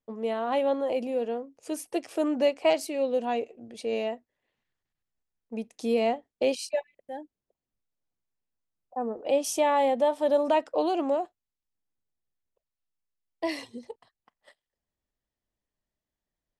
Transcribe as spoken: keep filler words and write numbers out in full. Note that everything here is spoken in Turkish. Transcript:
Ya hayvanı eliyorum. Fıstık, fındık her şey olur hay şeye, bitkiye. Eşya da tamam. Eşyaya da fırıldak olur mu?